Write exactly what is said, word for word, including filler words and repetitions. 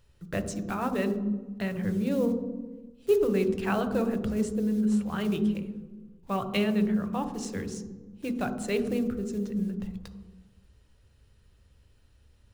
Betsy Bobbin and her mule, he believed Calico had placed them in the slimy cave, while Anne and her officers he thought safely imprisoned in the pit.